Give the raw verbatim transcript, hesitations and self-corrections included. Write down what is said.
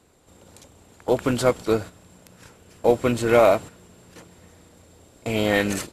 opens up the opens it up, and